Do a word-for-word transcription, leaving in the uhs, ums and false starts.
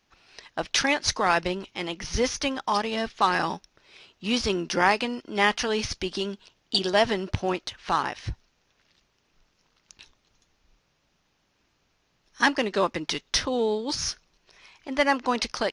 of transcribing an existing audio file using Dragon Naturally Speaking eleven point five. I'm going to go up into Tools, and then I'm going to click